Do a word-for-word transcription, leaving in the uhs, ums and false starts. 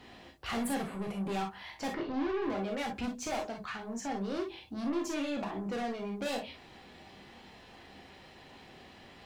반사로 보게 된대요. 자, 그 이유는 뭐냐면 빛의 어떤 광선이 이미지를 만들어내는데